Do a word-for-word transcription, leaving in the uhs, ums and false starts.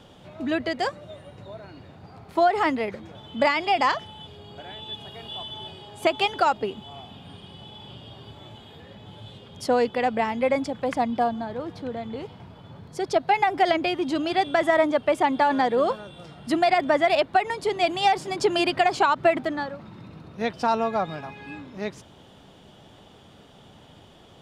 Bluetooth four hundred బ్రాండెడా? Second copy. So ఇక్కడ branded అని చెప్పేసి అంటా ఉన్నారు చూడండి. సో చెప్పండి అంకల్, అంటే ఇది జుమీరత్ బజార్ అని చెప్పేసి అంటా ఉన్నారు. జుమీరత్ బజార్ ఎప్పటి నుంచి ఉంది? ఎన్ని ఇయర్స్ నుంచి మీరు ఇక్కడ షాప్ పెడుతున్నారు? ఏక్ సాల్ హోగా మేడం. ఏక్